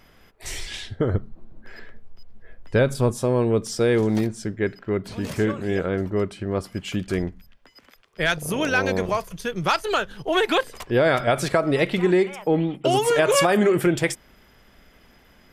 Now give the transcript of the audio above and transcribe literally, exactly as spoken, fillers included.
That's what someone would say who needs to get good. He killed me, I'm good, he must be cheating. Er hat so lange oh. gebraucht zu tippen. Warte mal, oh mein Gott! Ja, ja, er hat sich gerade in die Ecke gelegt, um... Also oh er hat zwei Minuten für den Text...